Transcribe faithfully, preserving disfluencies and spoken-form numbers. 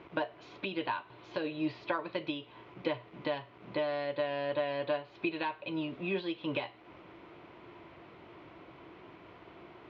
but speed it up. So you start with a D, da, da, da, da, da, da, speed it up, and you usually can get